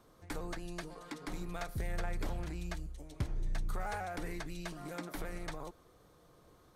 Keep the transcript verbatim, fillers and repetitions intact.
Codeine, be my fan like only. Cry baby, young flame,